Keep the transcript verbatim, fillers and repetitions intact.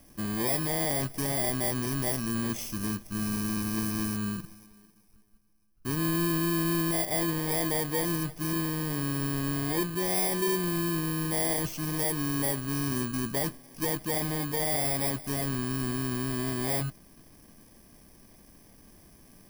وما كان من المشركين إن أول بيت وضع للناس الذي ببكة مباركا